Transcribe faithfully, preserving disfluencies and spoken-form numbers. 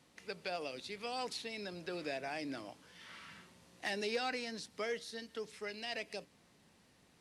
The bellows. You've all seen them do that, I know. And the audience bursts into frenetic